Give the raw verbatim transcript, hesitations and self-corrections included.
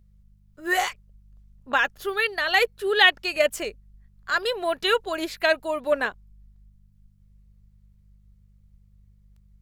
বাথরুমের নালায় চুল আটকে গেছে। আমি মোটেও পরিষ্কার করব না।